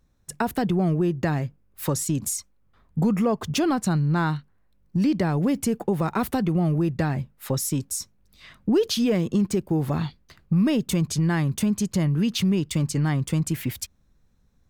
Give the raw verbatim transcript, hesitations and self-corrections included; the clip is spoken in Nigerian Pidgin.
after the one wey die for seats. Goodluck Jonathan na leader wey take over after the one wey die for seats. Which year in take over? May twenty-ninth, twenty ten reach May twenty-ninth, twenty fifteen.